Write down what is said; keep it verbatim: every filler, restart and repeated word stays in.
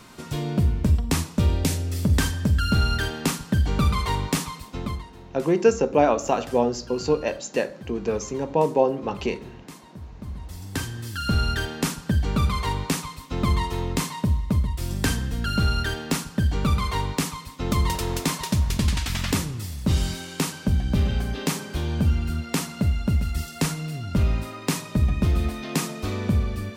A greater supply of such bonds also adds depth to the Singapore bond market.